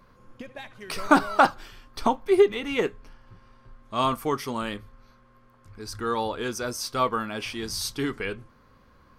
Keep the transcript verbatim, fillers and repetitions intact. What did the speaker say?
Get back here, don't, don't be an idiot. Uh, unfortunately, this girl is as stubborn as she is stupid.